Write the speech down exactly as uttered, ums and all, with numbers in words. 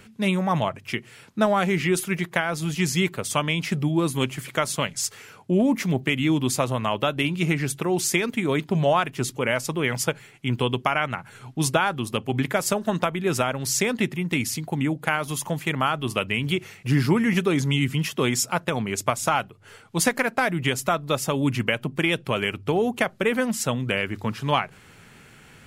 nenhuma morte. Não há registro de casos de Zika, somente duas notificações. O último período sazonal da dengue registrou cento e oito mortes por essa doença em todo o Paraná. Os dados da publicação contabilizaram cento e trinta e cinco mil casos confirmados da dengue de julho de dois mil e vinte e dois até o mês passado. O secretário de Estado da Saúde, Beto Preto, alertou que a prevenção deve continuar.